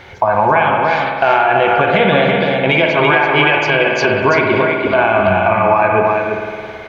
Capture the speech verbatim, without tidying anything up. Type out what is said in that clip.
final round, uh, and they put him in, and he got to he got to, to break it. Um, I don't know why, but